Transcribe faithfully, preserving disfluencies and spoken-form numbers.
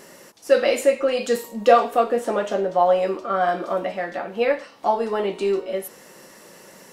So basically just don't focus so much on the volume um, on the hair down here. All we want to do is